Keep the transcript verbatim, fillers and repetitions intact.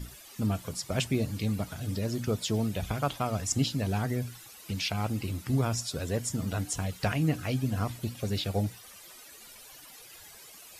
Nochmal kurz Beispiel, in, dem, in der Situation, der Fahrradfahrer ist nicht in der Lage, den Schaden, den du hast, zu ersetzen und dann zahlt deine eigene Haftpflichtversicherung